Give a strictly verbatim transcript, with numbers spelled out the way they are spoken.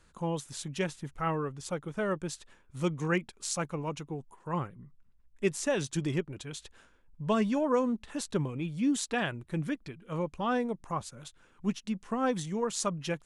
calls the suggestive power of the psychotherapist the great psychological crime. It says to the hypnotist, "By your own testimony you stand convicted of applying a process which deprives your subject